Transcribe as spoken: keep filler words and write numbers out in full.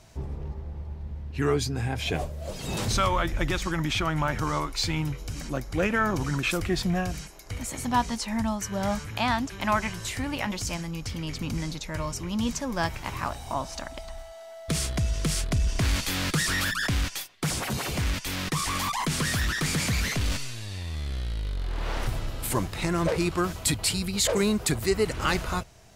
Heroes in the half shell. So I, I guess we're gonna be showing my heroic scene like later, or we're gonna be showcasing that? This is about the Turtles, Will. And in order to truly understand the new Teenage Mutant Ninja Turtles, we need to look at how it all started. From pen on paper, to T V screen, to vivid iPod